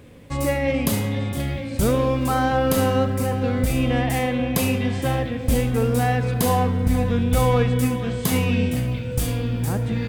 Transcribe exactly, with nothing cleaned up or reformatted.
Hey, so my love Katharina and me decided to take a last walk through the noise to the sea. Not to